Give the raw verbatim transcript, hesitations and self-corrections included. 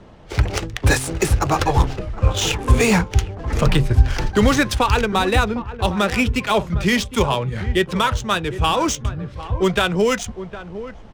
Das ist aber auch schwer. Vergiss es. Du musst jetzt vor allem mal lernen, auch mal richtig auf den Tisch zu hauen. Jetzt machst du mal eine Faust und dann holst...